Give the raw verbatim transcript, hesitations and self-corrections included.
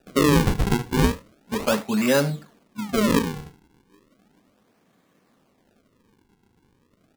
de Julián.